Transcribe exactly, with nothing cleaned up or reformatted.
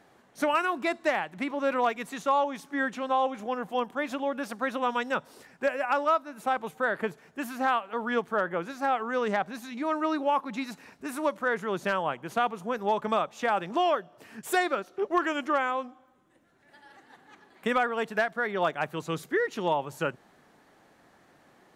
So I don't get that. The people that are like, it's just always spiritual and always wonderful and praise the Lord this and praise the Lord. I'm like, no. I love the disciples' prayer because this is how a real prayer goes. This is how it really happens. This is, you want to really walk with Jesus? This is what prayers really sound like. The disciples went and woke him up shouting, Lord, save us. We're going to drown. Can anybody relate to that prayer? You're like, I feel so spiritual all of a sudden.